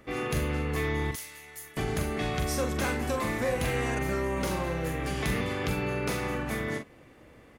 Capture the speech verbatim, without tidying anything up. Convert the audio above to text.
soltanto per noi.